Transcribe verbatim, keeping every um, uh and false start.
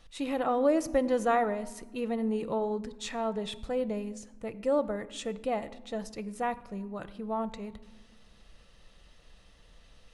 She had always been desirous, even in the old, childish playdays, that Gilbert should get just exactly what he wanted.